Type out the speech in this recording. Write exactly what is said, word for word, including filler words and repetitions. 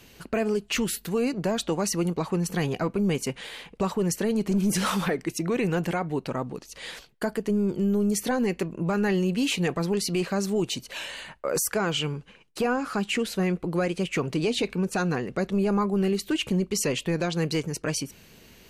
как правило, чувствует, да, что у вас сегодня плохое настроение. А вы понимаете, плохое настроение – это не деловая категория, надо работу работать. Как это, ну, не странно, это банальные вещи, но я позволю себе их озвучить. Скажем, я хочу с вами поговорить о чем-то. Я человек эмоциональный, поэтому я могу на листочке написать, что я должна обязательно спросить.